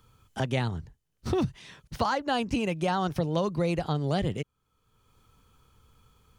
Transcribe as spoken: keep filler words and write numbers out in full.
a gallon. five nineteen a gallon for low-grade unleaded.